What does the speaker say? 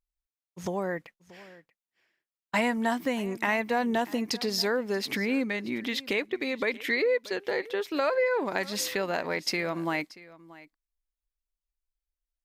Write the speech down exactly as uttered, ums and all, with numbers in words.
Lord, Lord, I am nothing. I have done nothing to deserve this dream, and you just came to me in my dreams, and I just love you. I just feel that way too. I'm like,